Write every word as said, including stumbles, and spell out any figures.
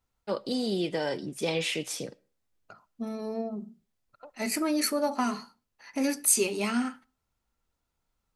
有意义的一件事情。嗯，哎，这么一说的话，那就是解压。